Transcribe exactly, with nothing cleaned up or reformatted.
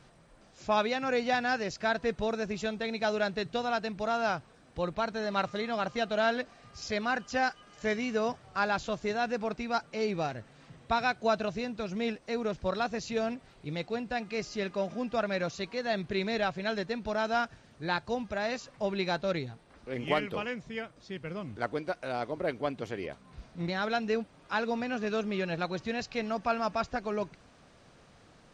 Fabián Orellana, descarte por decisión técnica durante toda la temporada por parte de Marcelino García Toral, se marcha cedido a la Sociedad Deportiva Eibar. Paga cuatrocientos mil euros por la cesión y me cuentan que si el conjunto armero se queda en primera a final de temporada, la compra es obligatoria. ¿En cuánto? El Valencia, sí, perdón. ¿La, cuenta, ¿La compra en cuánto sería? Me hablan de un, algo menos de dos millones. La cuestión es que no palma pasta con lo